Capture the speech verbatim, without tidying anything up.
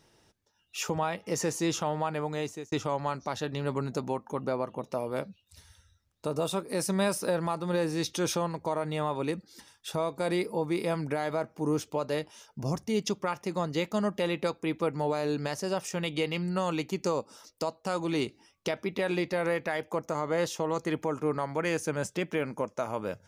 সময় এসএসসি সমমান এবং এইচএসসি সমমান পাশের নিম্নবর্ণিত বোর্ড কোড ব্যবহার করতে হবে। তো দর্শক এস এম এস এর মাধ্যমে রেজিস্ট্রেশন করার নিয়মাবলী। সহকারী ওবিএম ড্রাইভার পুরুষ পদে ভর্তি ইচ্ছুক প্রার্থীগণ যে কোনো টেলিটক প্রিপেড মোবাইল মেসেজ অপশনে গিয়ে নিম্নলিখিত তথ্যাগুলি ক্যাপিটাল লিটারে টাইপ করতে হবে, ষোলো ত্রিপল টু নম্বরে এস এম এসটি প্রেরণ করতে হবে।